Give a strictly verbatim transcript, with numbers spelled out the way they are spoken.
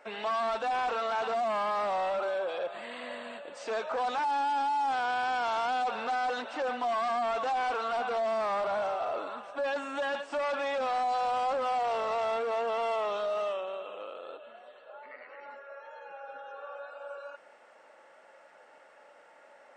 مادر نداره، چه کنم من که مادر ندارم، فضل تو بیار.